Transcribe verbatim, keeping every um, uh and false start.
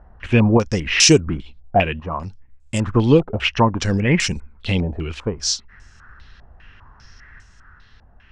them what they should be," added John, and the look of strong determination came into his face.